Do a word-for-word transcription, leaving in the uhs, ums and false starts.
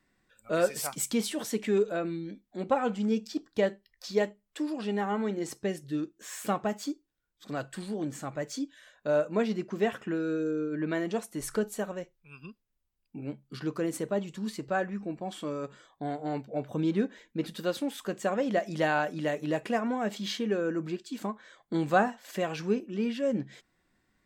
Euh, ce, ce qui est sûr, c'est que euh, on parle d'une équipe qui a, qui a toujours généralement une espèce de sympathie, parce qu'on a toujours une sympathie. Euh, moi, j'ai découvert que le, le manager, c'était Scott Servais. Mm-hmm. Bon, je le connaissais pas du tout, c'est pas à lui qu'on pense euh, en, en, en premier lieu, mais de toute façon, Scott Servais, il a, il a, il a, il a clairement affiché le, l'objectif. Hein. On va faire jouer les jeunes.